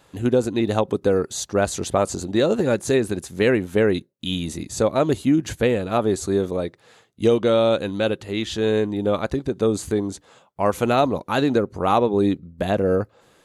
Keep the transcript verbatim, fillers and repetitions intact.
who doesn't need help with their stress responses? And the other thing I'd say is that it's very, very easy. So I'm a huge fan, obviously, of like yoga and meditation. You know, I think that those things are phenomenal. I think they're probably better